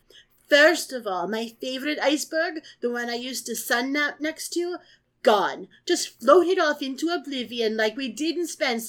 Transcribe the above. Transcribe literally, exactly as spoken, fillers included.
First of all, my favorite iceberg, the one I used to sun nap next to, gone. Just floated off into oblivion like we didn't spend